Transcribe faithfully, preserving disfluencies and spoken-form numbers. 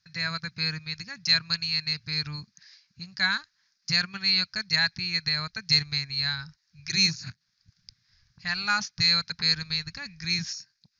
దేవత పేరు మీదుగా జర్మనీ అనే పేరు. ఇంకా జర్మనీ యొక్క జాతీయ దేవత జర్మేనియా. గ్రీస్, హెల్లాస్ దేవత పేరు మీదుగా గ్రీస్